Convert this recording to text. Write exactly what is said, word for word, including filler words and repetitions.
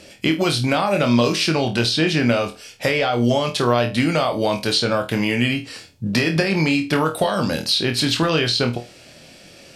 It was not an emotional decision of, hey, I want or I do not want this in our community. Did they meet the requirements? It's, it's really a simple